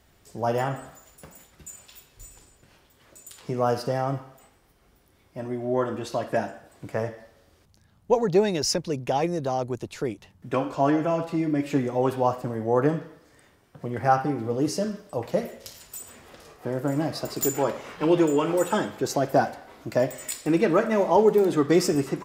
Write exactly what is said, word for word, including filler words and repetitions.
Lie down. He lies down, and reward him just like that, okay? What we're doing is simply guiding the dog with the treat. Don't call your dog to you. Make sure you always walk and reward him. When you're happy, release him. Okay. Very, very nice. That's a good boy. And we'll do it one more time, just like that, okay? And again, right now, all we're doing is we're basically